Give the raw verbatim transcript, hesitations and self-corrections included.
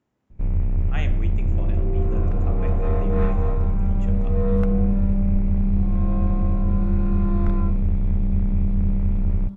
I am waiting for Elmina to come back from the nature park.